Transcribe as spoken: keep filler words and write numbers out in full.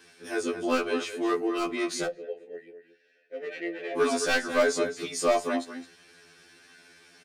It has a blemish, for it will not be acceptable for you. Where's the sacrifice of peace offerings?